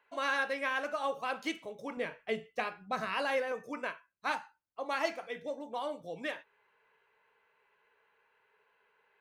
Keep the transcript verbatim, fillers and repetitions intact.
มาในงานแล้วก็เอาความคิดของคุณเนี่ยไอ้จากมหาลัยอะไรของคุณน่ะฮะเอามาให้กับไอ้พวกลูกน้องของผมเนี่ย